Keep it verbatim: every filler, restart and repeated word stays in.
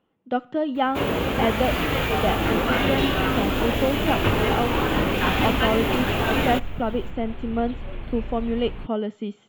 Doctor Yang added that citizens can also help health authorities assess public sentiments to formulate policies.